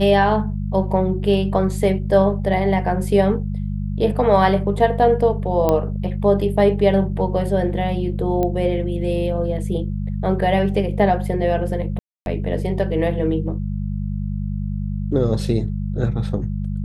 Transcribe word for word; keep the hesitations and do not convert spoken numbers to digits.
idea o con qué concepto traen la canción. Y es como al escuchar tanto por Spotify pierdo un poco eso de entrar a YouTube, ver el video y así. Aunque ahora viste que está la opción de verlos en Spotify, pero siento que no es lo mismo. No, sí, tienes razón.